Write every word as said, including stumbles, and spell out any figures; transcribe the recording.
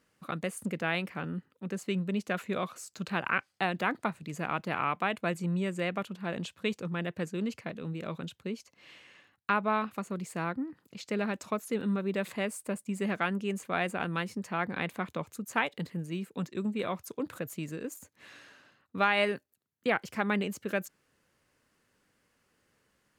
auch am besten gedeihen kann. Und deswegen bin ich dafür auch total äh, dankbar für diese Art der Arbeit, weil sie mir selber total entspricht und meiner Persönlichkeit irgendwie auch entspricht. Aber was wollte ich sagen? Ich stelle halt trotzdem immer wieder fest, dass diese Herangehensweise an manchen Tagen einfach doch zu zeitintensiv und irgendwie auch zu unpräzise ist. Weil, ja, ich kann meine Inspiration